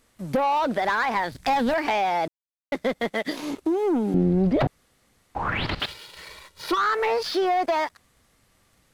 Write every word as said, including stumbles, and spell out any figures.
dog that I have ever had. mm. Farmers hear that